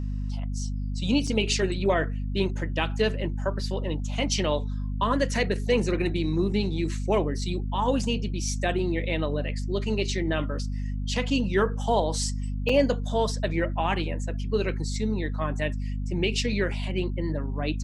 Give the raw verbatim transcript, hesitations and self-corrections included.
tense. So you need to make sure that you are being productive and purposeful and intentional on the type of things that are going to be moving you forward. So you always need to be studying your analytics, looking at your numbers, checking your pulse and the pulse of your audience, of people that are consuming your content, to make sure you're heading in the right